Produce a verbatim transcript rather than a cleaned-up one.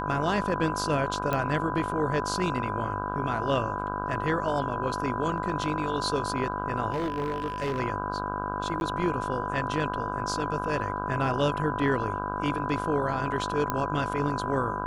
My life had been such that I never before had seen anyone whom I loved, and here Alma was the one congenial associate in a whole world of aliens. She was beautiful and gentle and sympathetic, and I loved her dearly, even before I understood what my feelings were.